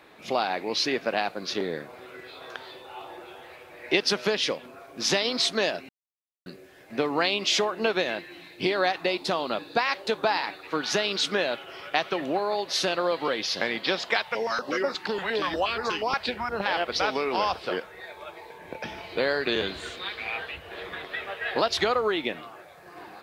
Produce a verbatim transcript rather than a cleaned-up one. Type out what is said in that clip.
flag. We'll see if it happens here. It's official. Zane Smith, the rain-shortened event here at Daytona. Back-to-back for Zane Smith at the World Center of Racing. And he just got to work with us because we, we, we were watching when it happened. Absolutely. That's awesome. Yeah. There it is. Let's go to Regan.